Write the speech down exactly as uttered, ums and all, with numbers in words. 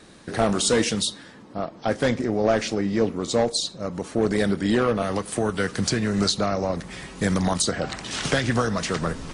conversations. Uh, I think it will actually yield results uh, before the end of the year, and I look forward to continuing this dialogue in the months ahead. Thank you very much, everybody.